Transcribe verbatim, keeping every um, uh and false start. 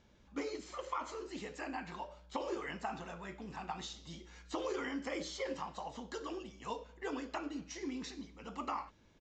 每次发生这些灾难之后，总有人站出来为共产党洗地，总有人在现场找出各种理由，认为当地居民是你们的不当。